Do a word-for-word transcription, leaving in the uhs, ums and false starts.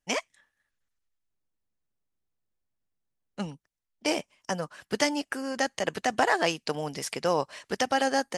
ね。うん。で、あの、豚肉だったら豚バラがいいと思うんですけど、豚バラだった